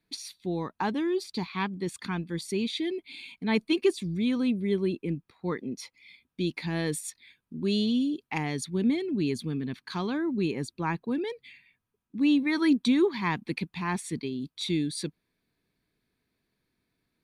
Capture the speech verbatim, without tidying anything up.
for others to have this conversation. And I think it's really, really important because we as women, we as women of color, we as Black women, we really do have the capacity to support